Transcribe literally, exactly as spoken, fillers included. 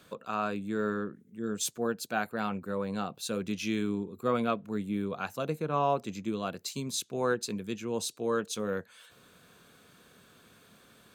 uh, your your sports background growing up. So did you, growing up, were you athletic at all? Did you do a lot of team sports, individual sports, or